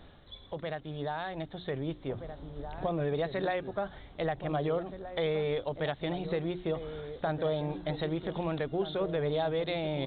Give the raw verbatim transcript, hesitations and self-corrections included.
operatividad en estos servicios, cuando debería ser la época en la que mayor eh, operaciones y servicios, tanto en, en servicios como en recursos, debería haber en,